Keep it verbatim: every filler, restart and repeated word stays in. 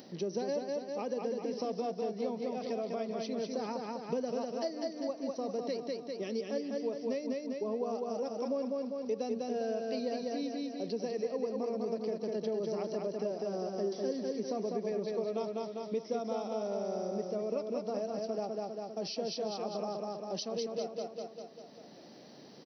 الجزائر عدد الإصابات اليوم في آخر أربع وعشرين ساعة بلغ ألف وإصابتين، يعني ألف واثنين، وهو رقم إذا قياسي. الجزائر لأول مرة نذكر تتجاوز عتبة الألف إصابة بفيروس كورونا، مثل ما مثل الرقم الظاهر أسفل الشاشة عبر الشريط.